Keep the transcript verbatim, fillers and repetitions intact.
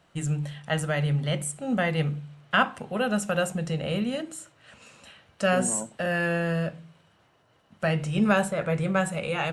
Also bei dem letzten, bei dem Up, oder? Das war das mit den Aliens. Das, Genau. äh, bei denen war es ja, bei dem war es ja eher